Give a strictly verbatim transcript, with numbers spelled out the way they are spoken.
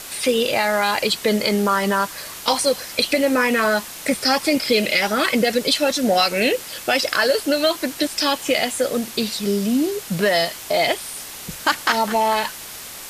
C-Ära, ich bin in meiner, auch so, ich bin in meiner Pistaziencreme-Ära, in der bin ich heute Morgen, weil ich alles nur noch mit Pistazie esse und ich liebe es. Aber